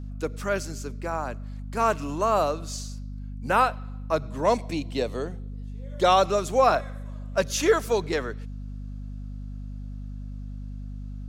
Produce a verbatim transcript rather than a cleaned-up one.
the presence of God. God loves not a grumpy giver. God loves what? A cheerful giver.